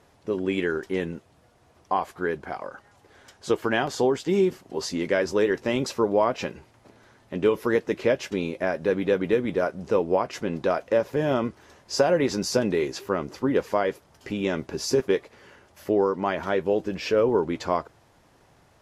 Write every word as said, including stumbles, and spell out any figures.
the leader in off-grid power. So for now, Solar Steve, we'll see you guys later. Thanks for watching. And don't forget to catch me at w w w dot the watchman dot f m Saturdays and Sundays from three to five p m Pacific for my high voltage show where we talk